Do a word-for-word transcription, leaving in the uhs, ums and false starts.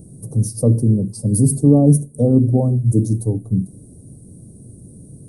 of constructing a transistorized airborne digital computer.